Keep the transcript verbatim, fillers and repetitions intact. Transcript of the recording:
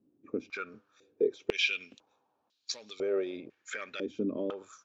Christian expression from the very foundation of